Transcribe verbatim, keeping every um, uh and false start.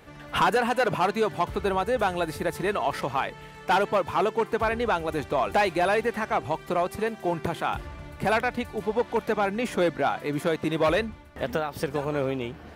হাজার হাজার ভারতীয় ভক্তদের মাঝে বাংলাদেশিরা ছিলেন অসহায়। তার উপর ভালো করতে পারেনি বাংলাদেশ দল, তাই গ্যালারিতে থাকা ভক্তরাও ছিলেন কোণঠাসা। খেলাটা ঠিক উপভোগ করতে পারেননি শোয়েবরা। এ বিষয়ে তিনি বলেন, এত আপসেট কখনো হয়নি।